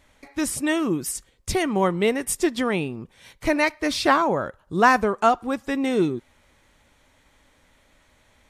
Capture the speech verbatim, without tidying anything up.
the snooze, ten more minutes to dream. Connect the shower, lather up with the news.